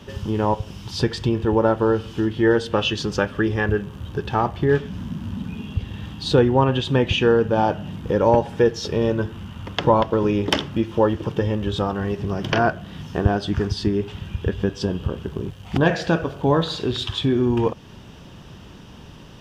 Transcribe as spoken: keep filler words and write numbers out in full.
you know, sixteenth or whatever through here, especially since I freehanded the top here. So you want to just make sure that it all fits in properly before you put the hinges on or anything like that, and as you can see, it fits in perfectly. Next step, of course, is to